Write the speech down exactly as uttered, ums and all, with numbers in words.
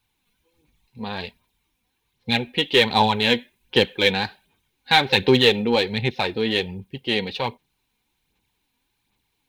ไม่ งั้นพี่เกมเอาอันเนี้ยเก็บเลยนะ ห้ามใส่ตู้เย็นด้วย ไม่ให้ใส่ตู้เย็น พี่เกมอะชอบ